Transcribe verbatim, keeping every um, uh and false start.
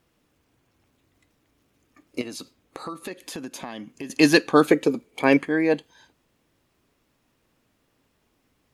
It is perfect to the time. Is, is it perfect to the time period?